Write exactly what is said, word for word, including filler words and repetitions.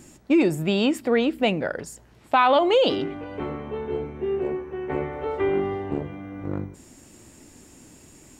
Use these three fingers. Follow me.